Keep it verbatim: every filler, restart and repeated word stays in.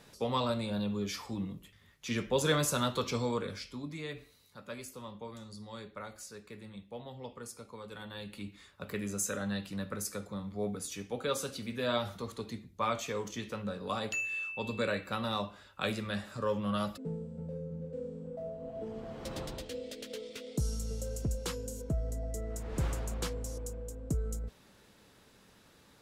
spomalený a nebudeš chudnúť. Čiže pozrieme sa na to, čo hovoria štúdie a takisto vám poviem z mojej praxe, kedy mi pomohlo preskakovať raňajky a kedy zase raňajky nepreskakujem vôbec. Čiže pokiaľ sa ti videá tohto typu páčia, určite tam daj like, odoberaj kanál a ideme rovno na to.